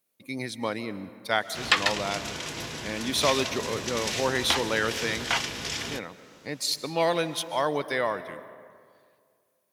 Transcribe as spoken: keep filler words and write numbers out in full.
making his money and taxes and all that. And you saw the, Jo- the Jorge Soler thing. You know, it's the Marlins are what they are, dude.